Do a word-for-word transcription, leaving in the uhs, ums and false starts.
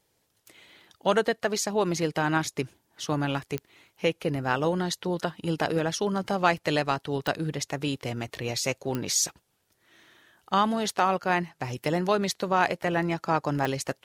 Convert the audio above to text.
Odotettavissa huomisiltaan asti Suomenlahti heikkenevää lounaistuulta, iltayöllä suunnaltaan vaihtelevaa tuulta yhdestä viiteen metriä sekunnissa. Aamuista alkaen vähitellen voimistuvaa etelän ja kaakon välistä